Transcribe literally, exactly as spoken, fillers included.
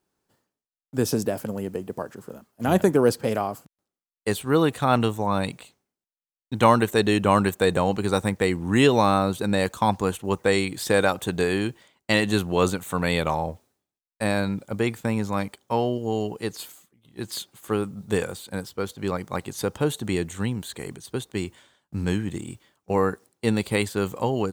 this is definitely a big departure for them. And yeah. I think the risk paid off. It's really kind of like darned if they do, darned if they don't, because I think they realized and they accomplished what they set out to do, and it just wasn't for me at all. And a big thing is like, oh, well, it's it's for this, and it's supposed to be like like it's supposed to be a dreamscape. It's supposed to be moody, or in the case of, oh,